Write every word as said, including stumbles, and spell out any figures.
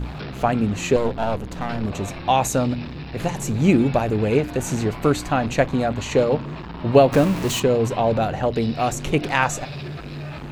finding the show all the time, which is awesome. If that's you, by the way, if this is your first time checking out the show, welcome. This show is all about helping us kick ass